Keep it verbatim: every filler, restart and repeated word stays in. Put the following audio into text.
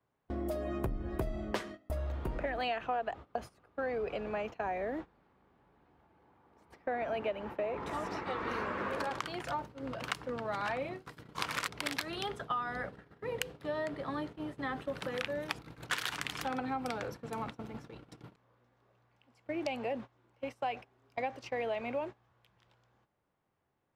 Apparently I had a screw in my tire. It's currently getting fixed. We got these off of Thrive. The ingredients are pretty good. The only thing is natural flavors. So I'm gonna have one of those because I want something sweet. It's pretty dang good. Tastes like, I got the cherry limeade one.